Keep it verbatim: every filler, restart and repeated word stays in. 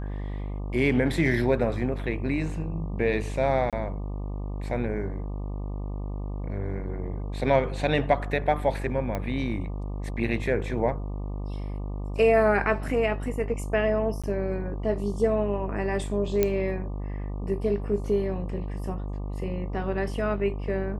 Et même si je jouais dans une autre église, ben ça, ça ne, euh, ça n'a- ça n'impactait pas forcément ma vie spirituelle, tu vois. Et euh, après, après cette expérience, euh, ta vision, elle a changé euh, de quel côté en quelque sorte? C'est ta relation avec, euh,